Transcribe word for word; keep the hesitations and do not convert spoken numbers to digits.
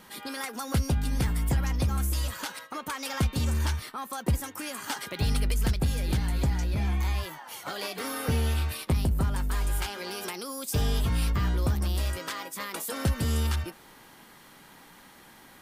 Need me like one with Nicki now. Tell a rap nigga I don't see ya, huh. I'm a pop nigga like Bieber, huh. I don't fuck bitches, I'm queer, huh. But these nigga bitches let me deal, yeah, yeah, yeah. Ayy, oh let do it. I ain't fall off, I just ain't release my new shit. I blew up and everybody trying to sue me. You